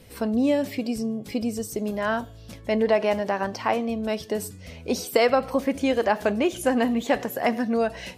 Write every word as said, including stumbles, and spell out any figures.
von mir für diesen, für dieses Seminar, wenn du da gerne daran teilnehmen möchtest. Ich selber profitiere davon nicht, sondern ich habe das einfach nur